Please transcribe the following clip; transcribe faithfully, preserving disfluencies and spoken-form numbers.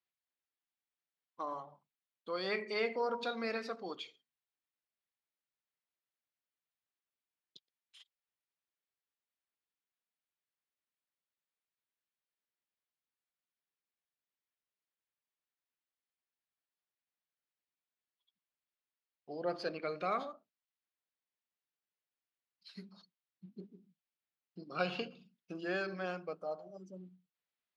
हाँ, तो एक एक और चल मेरे से पूछ। पूरब से निकलता। भाई ये मैं बता दूंगा आंसर।